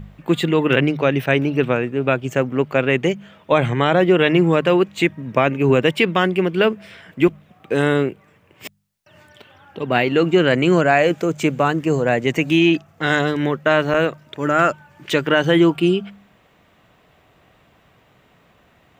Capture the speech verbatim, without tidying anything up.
कुछ लोग running qualify नहीं कर पा रहे थे, बाकी सब लोग कर रहे थे। और हमारा जो रनिंग हुआ था वो चिप बांध के हुआ था। चिप बांध के मतलब जो आ, तो भाई लोग जो रनिंग हो रहा है तो चिप बांध के हो रहा है। जैसे कि आ, मोटा सा थोड़ा चक्रा सा जो कि